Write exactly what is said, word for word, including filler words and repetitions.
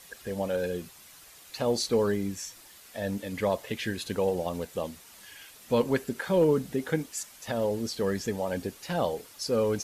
They want to tell stories and, and draw pictures to go along with them. But with the code, they couldn't tell the stories they wanted to tell. So